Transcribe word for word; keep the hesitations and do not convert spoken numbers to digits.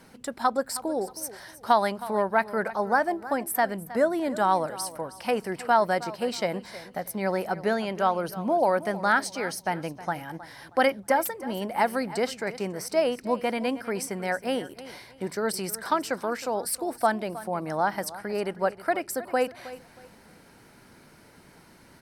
to public schools, calling for a record eleven point seven billion dollars for K through twelve education. That's nearly a billion dollars more than last year's spending plan. But it doesn't mean every district in the state will get an increase in their aid. New Jersey's controversial school funding formula has created what critics equate